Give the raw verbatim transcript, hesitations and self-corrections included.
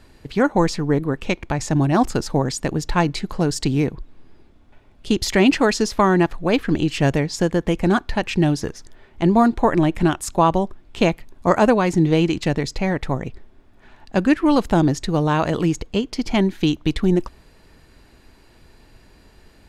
if your horse or rig were kicked by someone else's horse that was tied too close to you. Keep strange horses far enough away from each other so that they cannot touch noses, and more importantly, cannot squabble, kick, or otherwise invade each other's territory. A good rule of thumb is to allow at least eight to ten feet between the